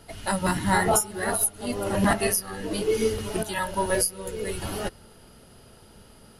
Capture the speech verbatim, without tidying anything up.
abahanzi bazwi ku mpande zombi kugira ngo bazumve.